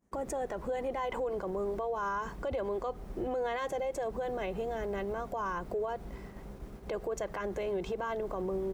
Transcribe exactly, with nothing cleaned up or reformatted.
ก็เจอแต่เพื่อนที่ได้ทุนกับมึงปะวะก็เดี๋ยวมึงก็มึงน่าจะได้เจอเพื่อนใหม่ที่งานนั้นมากกว่ากูว่าเดี๋ยวกูจัดการตัวเองอยู่ที่บ้านดีกว่ามึง